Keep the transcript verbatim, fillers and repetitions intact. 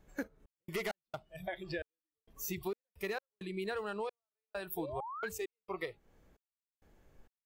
¿En qué cancha? Si pudieras crear o eliminar una nueva regla del fútbol, ¿cuál sería y por qué?